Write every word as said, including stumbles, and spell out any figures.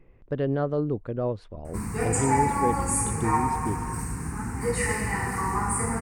but another look at Oswald, and he was ready to do his bidding.